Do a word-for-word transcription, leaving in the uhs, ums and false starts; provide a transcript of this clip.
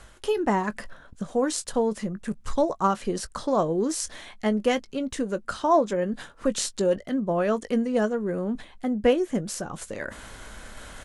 Came back, the horse told him to pull off his clothes and get into the cauldron which stood and boiled in the other room and bathe himself there.